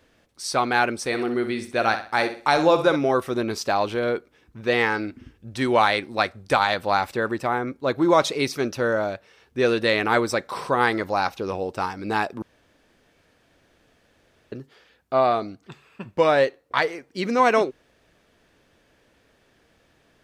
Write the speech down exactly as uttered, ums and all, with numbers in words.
some Adam Sandler movies that I, I, I love them more for the nostalgia than do I like die of laughter every time. Like we watched Ace Ventura the other day and I was like crying of laughter the whole time. And that, um, but I, even though I don't,